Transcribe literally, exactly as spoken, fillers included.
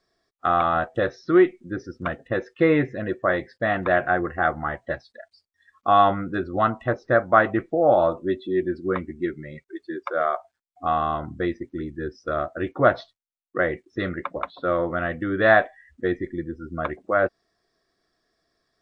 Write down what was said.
uh, test suite. This is my test case, and if I expand that, I would have my test steps. Um, there's one test step by default, which it is going to give me, which is uh, um, basically this uh, request, right? Same request. So when I do that, basically this is my request.